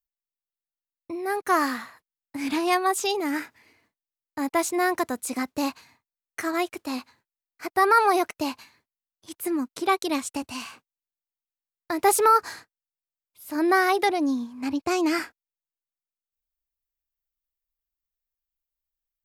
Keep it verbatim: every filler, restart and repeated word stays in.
なんか羨ましいな。私なんかと違って可愛くて頭も良くていつもキラキラしてて、私もそんなアイドルになりたいな。